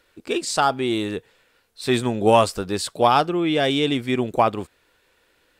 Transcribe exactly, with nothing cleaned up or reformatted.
Quem sabe vocês não gostam desse quadro e aí ele vira um quadro